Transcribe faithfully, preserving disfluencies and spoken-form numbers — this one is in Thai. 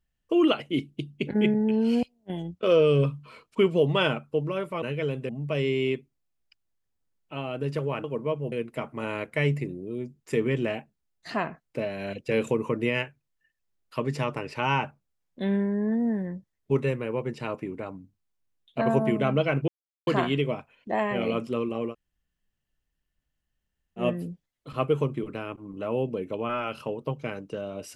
เท่าไหร่ อืมเออคือผมอ่ะผมเล่าให้ฟังนะกันแล้วเดี๋ยวผมไปเอ่อในจังหวัดปรากฏว่าผมเดินกลับมาใกล้ถึงเซเว่นแล้วค่ะแต่เจอคนคนเนี้ยเขาเป็นชาวต่างชาติอืมพูดได้ไหมว่าเป็นชาวผิวดำเอ่เอาเป็นคนผิวดำแล้วกันพูดพูดอค่ะย่างนี้ดีกว่าได้เออเราเราเราเรา เอออืมเขาเป็นคนผิวดำแล้วเหมือนกับว่าเขาต้องการจะ